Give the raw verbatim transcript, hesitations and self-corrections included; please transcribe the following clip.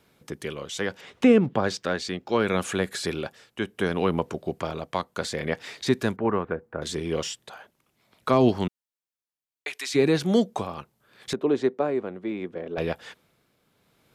tiloissa ja tempaistaisiin koiran fleksillä tyttöjen uimapuku päällä pakkaseen ja sitten pudotettaisiin jostain. Kauhun ehtisi edes mukaan. Se tulisi päivän viiveellä ja